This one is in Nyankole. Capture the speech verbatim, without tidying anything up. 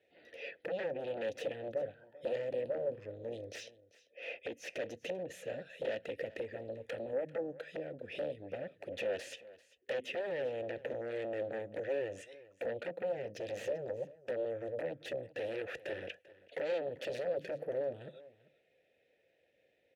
bwabaire nakirambura yareeba omuriro mwingi ekikagitiinisa yateekateeka ngu mukama w'eduuka yaguhemba kugyosya ekyo yayenda kumwena embugureezi kwonka ku yagirizaho omuriro gwacumita yehutaara kwayimukiza umutwe kuruma